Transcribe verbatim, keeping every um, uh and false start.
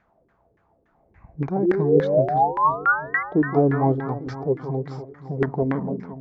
Да, конечно, туда можно столкнуться в любой момент.